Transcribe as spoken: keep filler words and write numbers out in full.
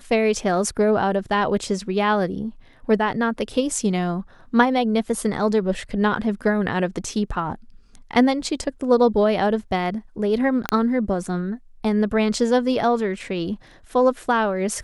fairy tales grow out of that which is reality. Were that not the case, you know, my magnificent elderbush could not have grown out of the teapot. And then she took the little boy out of bed, laid him on her bosom, and the branches of the elder tree, full of flowers,